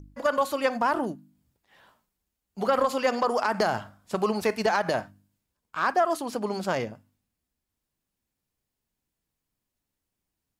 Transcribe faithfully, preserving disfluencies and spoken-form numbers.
bukan Rasul yang baru. Bukan Rasul yang baru ada. Sebelum saya tidak ada. Ada Rasul sebelum saya.